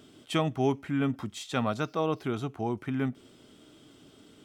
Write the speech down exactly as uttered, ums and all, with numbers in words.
특정 보호필름 붙이자마자 떨어뜨려서 보호필름